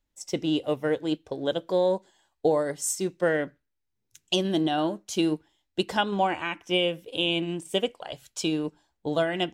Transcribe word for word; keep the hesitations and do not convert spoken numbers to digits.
to be overtly political or super in the know to become more active in civic life, to learn